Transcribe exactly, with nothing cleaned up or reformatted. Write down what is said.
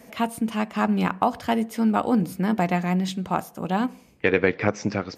Weltkatzentag haben ja auch Tradition bei uns, ne, bei der Rheinischen Post, oder? Ja, der Weltkatzentag ist